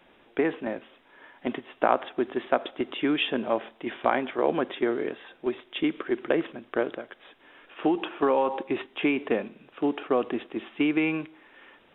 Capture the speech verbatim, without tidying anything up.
business, and it starts with the substitution of defined raw materials with cheap replacement products. Food fraud is cheating. Food fraud is deceiving